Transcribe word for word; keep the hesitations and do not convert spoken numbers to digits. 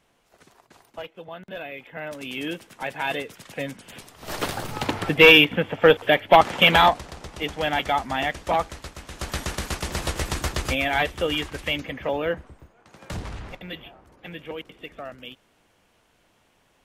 Like the one that I currently use, I've had it since the day since the first Xbox came out, is when I got my Xbox. And I still use the same controller. And the, and the joysticks are amazing.